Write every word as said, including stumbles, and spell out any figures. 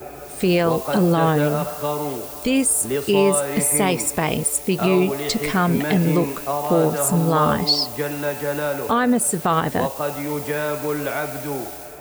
feel alone. This is a safe space for you to come and look for some light. I'm a survivor.